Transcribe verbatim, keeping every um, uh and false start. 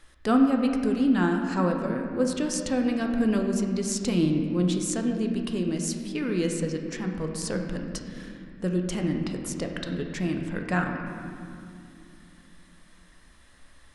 Doña Victorina, however, was just turning up her nose in disdain when she suddenly became as furious as a trampled serpent. The lieutenant had stepped on the train of her gown.